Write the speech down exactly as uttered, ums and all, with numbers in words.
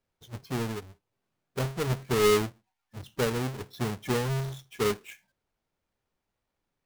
Presbyterian. Doctor McKay is buried at Saint John's Church,